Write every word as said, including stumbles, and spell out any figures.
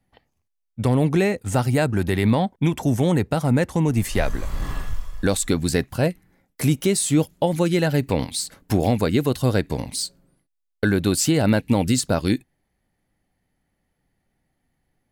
Dans l'onglet « Variables d'éléments », nous trouvons les paramètres modifiables. Lorsque vous êtes prêt, cliquez sur « Envoyer la réponse » pour envoyer votre réponse. Le dossier a maintenant disparu